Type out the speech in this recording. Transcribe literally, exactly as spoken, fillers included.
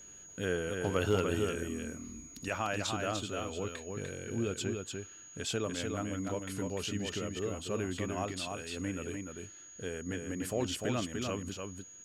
Øh, og hvad hedder og hvad det? det? Øh, jeg har altid deres ryg øh, udadtil. til. Selvom jeg engang imellem godt kan finde på at sige, at vi skal være bedre, så er det jo generelt, jeg mener det. Men, men i forhold til spillerne, så